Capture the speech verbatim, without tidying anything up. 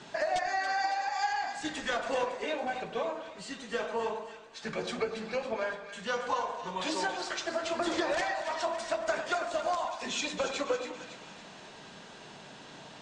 Si tu viens pas. Eh, Romain, comme toi. Si tu viens pas. Je t'ai battu au badminton, Romain. Tu viens pas dans ma chambre. Tu sais parce que je t'ai battu au badminton. Tu viens pas dans ma chambre, tu fermes ta gueule, ça va. C'est juste battu au badminton.